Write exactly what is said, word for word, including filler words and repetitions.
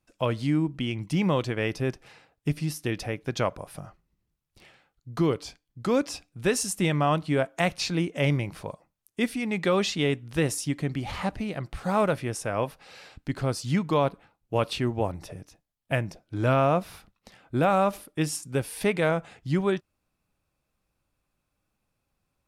or you being demotivated if you still take the job offer. Good. Good. This is the amount you are actually aiming for. If you negotiate this, you can be happy and proud of yourself because you got what you wanted. And love, love is the figure you will